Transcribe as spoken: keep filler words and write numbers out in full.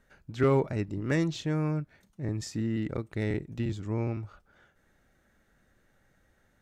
draw a dimension and see, okay, this room